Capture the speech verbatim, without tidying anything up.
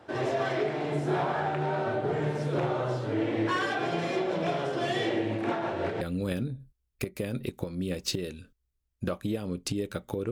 Yangwen keken ikomia chel. Dok yamo tie kakodo